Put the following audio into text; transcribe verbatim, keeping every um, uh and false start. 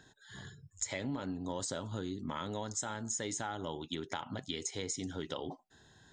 請問我想去馬鞍山西沙路要搭乜嘢車先去到